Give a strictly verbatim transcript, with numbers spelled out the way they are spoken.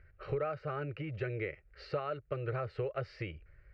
خراسان کی جنگیں سال پندرہ سو اسی